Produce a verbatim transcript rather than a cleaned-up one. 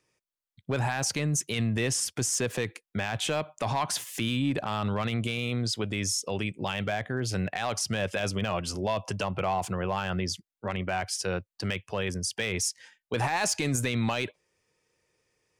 with Haskins in this specific matchup, the Hawks feed on running games with these elite linebackers, and Alex Smith, as we know, just love to dump it off and rely on these running backs to to make plays in space. With Haskins, they might